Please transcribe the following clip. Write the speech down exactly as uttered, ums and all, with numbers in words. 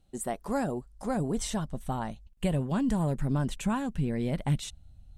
that grow, grow with Shopify. Get a one dollar per month trial period at